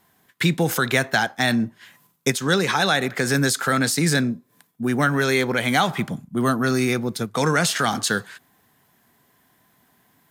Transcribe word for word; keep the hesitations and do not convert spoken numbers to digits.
people forget that. And it's really highlighted because in this Corona season, we weren't really able to hang out with people. We weren't really able to go to restaurants or